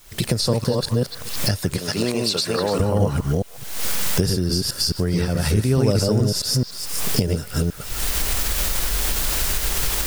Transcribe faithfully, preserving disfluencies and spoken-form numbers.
consultant at the convenience of your own home. This is where you have a video lessons in it.